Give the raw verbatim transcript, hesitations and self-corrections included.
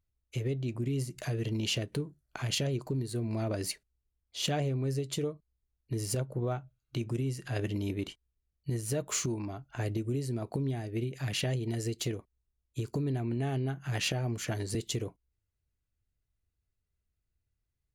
ebe digurizi abiri n'ishatu aha shaaha ikumi z'omu mwabazyo. Shaaha emwe z'ekiro niziza kuba digurizi abiri n'ibiri. Niziza kushuuma aha digurizi makumi abiri aha shaaha ina z'ekiro, ikumi na munaana aha shaaha mushanju z'ekiro.